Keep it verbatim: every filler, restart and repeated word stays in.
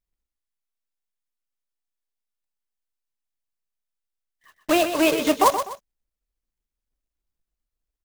Oui, oui, je pense